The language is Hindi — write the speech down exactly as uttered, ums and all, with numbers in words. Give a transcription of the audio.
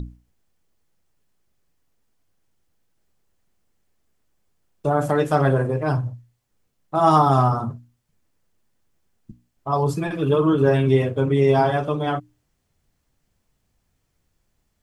चार साढ़े चार हजार का क्या? हाँ हाँ हाँ, उसमें तो जरूर जाएंगे, कभी आया तो मैं आप